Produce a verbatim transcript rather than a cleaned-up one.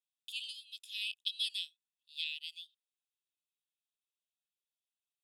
Kilo ꯃꯈꯥꯏ ꯑꯃꯅ ꯌꯥꯔꯅꯤ꯫